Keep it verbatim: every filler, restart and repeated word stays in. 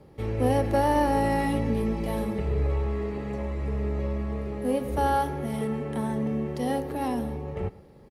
We're burning down. We've fallen underground.